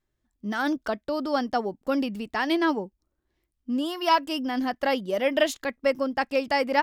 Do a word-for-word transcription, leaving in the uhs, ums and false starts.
ನಾನ್ ಕಟ್ಟೋದು ಅಂತ ಒಪ್ಕೊಂಡಿದ್ವಿ ತಾನೇ ನಾವು! ನೀವ್ಯಾಕೀಗ ನನ್ಹತ್ರ ಎರಡ್ರಷ್ಟ್ ಕಟ್ಬೇಕು ಅಂತ ಕೇಳ್ತಾ ಇದೀರ?!